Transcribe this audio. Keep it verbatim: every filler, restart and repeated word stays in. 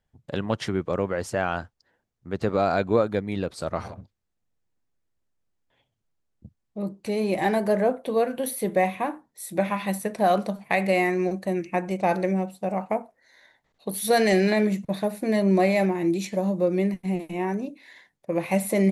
الماتش بيبقى ربع ساعة. بتبقى اجواء جميلة بصراحة. اوكي، انا جربت برضو السباحة. السباحة حسيتها الطف حاجة، يعني ممكن حد يتعلمها بصراحة. خصوصا ان انا مش بخاف من المية، ما عنديش رهبة منها يعني. فبحس ان